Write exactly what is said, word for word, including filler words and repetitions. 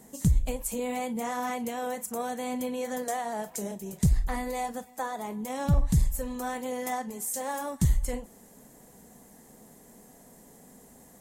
It's here and now, I know it's more than any other love could be. I never thought I'd know someone who loved me so. Turn